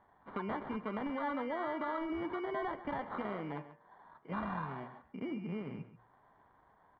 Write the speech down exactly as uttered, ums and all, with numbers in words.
Finessing from anywhere in the world, all you need is an internet connection. Yeah. Mm-hmm.